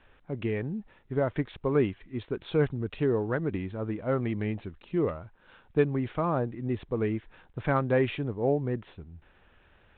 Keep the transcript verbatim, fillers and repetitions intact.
Again, if our fixed belief is that certain material remedies are the only means of cure, then we find in this belief the foundation of all medicine.